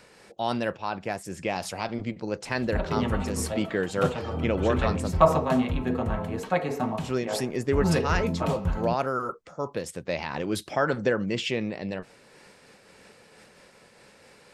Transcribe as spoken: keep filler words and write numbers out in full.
on their podcast as guests, or having people attend their conference as speakers, or, you know, work on something. What's really interesting is they were tied to a broader purpose that they had. It was part of their mission and their